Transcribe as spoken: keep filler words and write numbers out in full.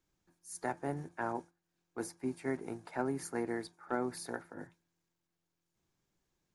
"Steppin' Out" was featured in Kelly Slater's "Pro Surfer".